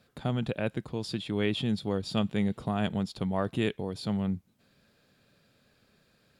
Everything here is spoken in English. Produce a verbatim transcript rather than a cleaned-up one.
come into ethical situations where something a client wants to market or someone